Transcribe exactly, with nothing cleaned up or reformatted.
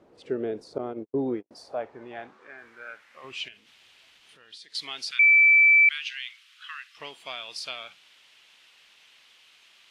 instruments on buoys, like in the, in the ocean. For six months, measuring current profiles. Uh,